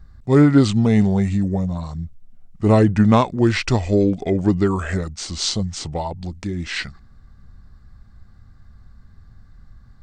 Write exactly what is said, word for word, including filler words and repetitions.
But it is mainly, he went on, that I do not wish to hold over their heads a sense of obligation.